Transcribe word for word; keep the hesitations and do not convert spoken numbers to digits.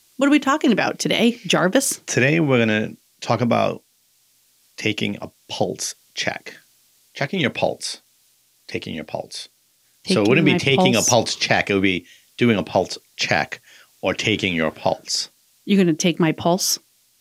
What are we talking about today, Jarvis? Today, we're going to talk about taking a pulse check. Checking your pulse. Taking your pulse. Taking so it wouldn't be taking pulse. a pulse check. It would be doing a pulse check or taking your pulse. You're going to take my pulse?